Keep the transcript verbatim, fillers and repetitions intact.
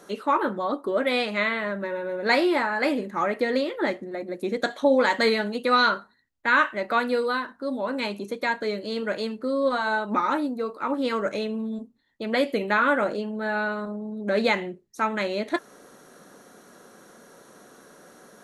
khó mà mở cửa ra ha, mà, mà, mà lấy lấy điện thoại ra chơi lén là, là là chị sẽ tịch thu lại tiền, nghe chưa? Đó, rồi coi như á cứ mỗi ngày chị sẽ cho tiền em, rồi em cứ uh, bỏ vô ống heo, rồi em em lấy tiền đó rồi em uh, đỡ dành sau này thích